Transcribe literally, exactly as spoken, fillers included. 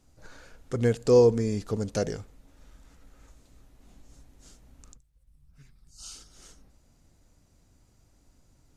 poner todos mis comentarios.